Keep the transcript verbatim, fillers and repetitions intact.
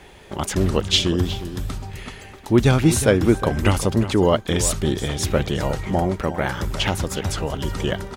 ทั้งหมดชีกูยาวิสัยวิกงรอสต้องจัว เอส บี เอส Radio มองโปรแกรมชาติสุดทั่วลิเดีย